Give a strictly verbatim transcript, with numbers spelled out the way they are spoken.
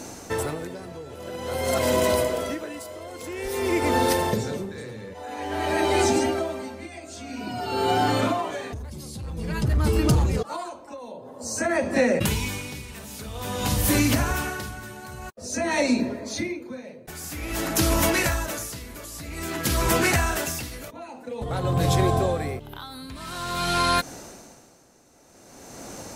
Stanno arrivando. Viva gli sposi! Salute! dieci, nove, un grande matrimonio! otto, sette, sei, cinque, quattro, vanno dei genitori.